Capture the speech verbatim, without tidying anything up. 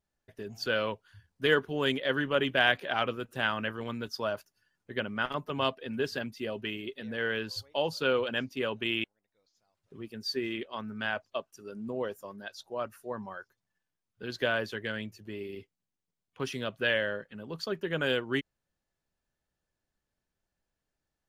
So they're pulling everybody back out of the town, everyone that's left. They're going to mount them up in this M T L B, and there is also an M T L B that we can see on the map up to the north on that squad four mark. Those guys are going to be pushing up there, and it looks like they're going to re-